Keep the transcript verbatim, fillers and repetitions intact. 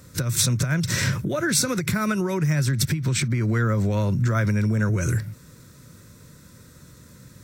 stuff sometimes. What are some of the common road hazards people should be aware of while driving in winter weather?